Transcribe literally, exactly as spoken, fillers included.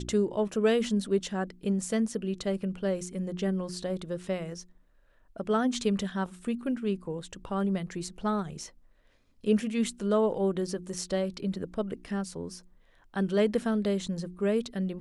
to alterations which had insensibly taken place in the general state of affairs, obliged him to have frequent recourse to parliamentary supplies, introduced the lower orders of the state into the public castles, and laid the foundations of great and